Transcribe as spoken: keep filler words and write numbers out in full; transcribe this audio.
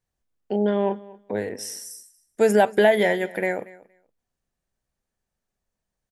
No, pues, pues la playa, yo creo.